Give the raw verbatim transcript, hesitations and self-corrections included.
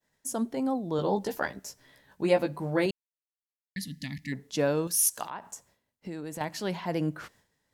something a little different. We have a great with Doctor Joe Scott, who is actually heading